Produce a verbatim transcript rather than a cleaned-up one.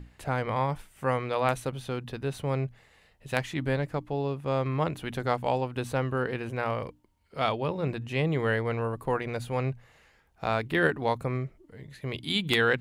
time off from the last episode to this one. It's actually been a couple of uh, months. We took off all of December. It is now uh, well into January when we're recording this one. Uh, Garrett, welcome. Excuse me, E. Garrett,